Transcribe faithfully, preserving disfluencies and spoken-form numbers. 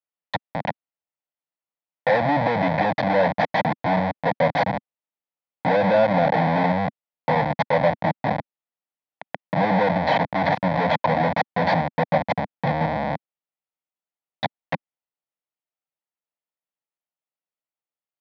Everybody get right to own property, whether na alone or with other people. Nobody suppose to just collect person property anymore.